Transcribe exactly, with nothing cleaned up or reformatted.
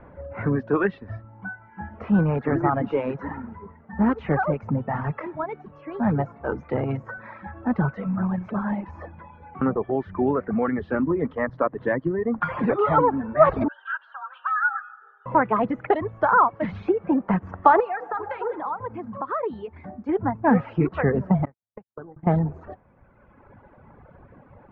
It was delicious. Teenagers on a date. That sure takes me back. I wanted to treat I miss those days. Adulting ruins lives. Of the whole school at the morning assembly and can't stop ejaculating? I can't even imagine. Poor guy just couldn't stop. Does she think that's funny or something? What's going on with his body? Dude must Our future is in his little hands.